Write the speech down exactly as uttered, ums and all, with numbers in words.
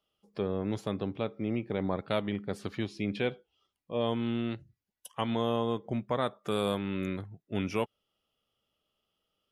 nu s-a întâmplat nimic remarcabil, ca să fiu sincer. Um, am uh, cumpărat um, un joc